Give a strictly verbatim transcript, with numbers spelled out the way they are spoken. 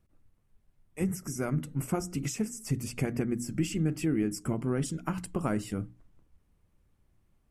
Insgesamt umfasst die Geschäftstätigkeit der Mitsubishi Materials Corporation acht Bereiche.